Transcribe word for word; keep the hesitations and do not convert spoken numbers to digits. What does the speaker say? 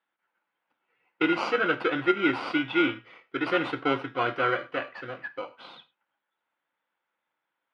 It is similar to NVIDIA's C G, but is only supported by DirectX and Xbox.